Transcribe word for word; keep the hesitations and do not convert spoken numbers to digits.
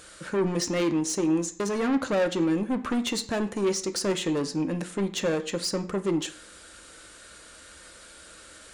of whom Miss Naden sings, is a young clergyman who preaches pantheistic socialism in the Free Church of some provincial